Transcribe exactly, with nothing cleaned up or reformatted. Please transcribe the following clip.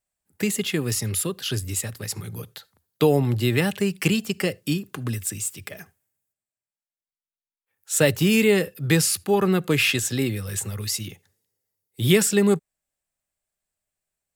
тысяча восемьсот шестьдесят восьмой год. Том девятый. Критика и публицистика. Сатире бесспорно посчастливилось на Руси. Если мы